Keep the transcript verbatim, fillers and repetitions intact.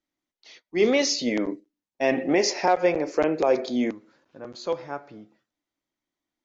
We miss you and miss having a friend like you, and I'm so happy.